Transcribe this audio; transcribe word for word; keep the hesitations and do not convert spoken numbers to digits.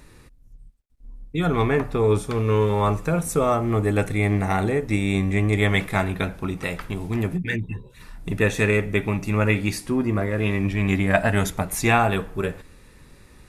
Io al momento sono al terzo anno della triennale di ingegneria meccanica al Politecnico, quindi ovviamente mi piacerebbe continuare gli studi magari in ingegneria aerospaziale oppure